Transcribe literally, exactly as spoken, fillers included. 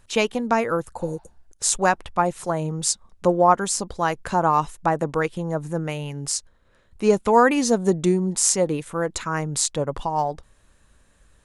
shaken by earthquake, swept by flames, the water supply cut off by the breaking of the mains. The authorities of the doomed city for a time stood appalled.